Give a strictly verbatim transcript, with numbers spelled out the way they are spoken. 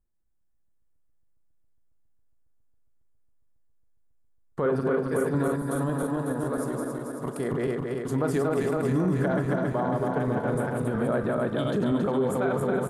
Por eso, por eso, por eso no, no, no me tomo en ese vacío, porque ve, ve, es un vacío que nunca va a experimentar, yo me vaya, vaya, vaya, yo nunca voy a estar.